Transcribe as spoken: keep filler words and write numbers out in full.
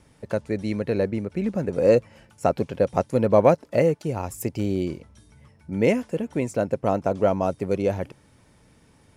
එකතු වීමට ලැබීම පිළිබඳව සතුටට පත්වන බවත් ඇය කියා සිටී. මේ අතර ක්වීන්ස්ලන්ත ප්‍රාන්ත අග්‍රාමාත්‍යවරිය හැට